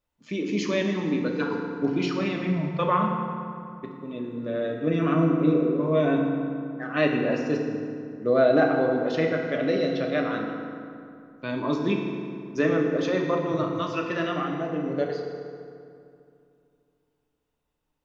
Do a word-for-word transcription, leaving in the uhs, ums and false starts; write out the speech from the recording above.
في في شويه منهم بيبدعوا، وفي شويه منهم طبعا بتكون الدنيا معاهم ايه اللي هو عادي بقى استسلم، اللي هو لا هو بيبقى شايفك فعليا شغال عندي. فاهم قصدي؟ زي ما بيبقى شايف برضه نظره كده نوعا ما للمدرس.